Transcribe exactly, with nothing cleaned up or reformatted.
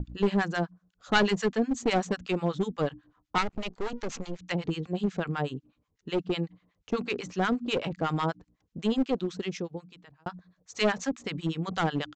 لہذا خالصتاً سیاست کے موضوع پر آپ نے کوئی تصنیف تحریر نہیں فرمائی، لیکن چونکہ اسلام کے احکامات دین کے دوسرے شعبوں کی طرح سیاست سے بھی متعلق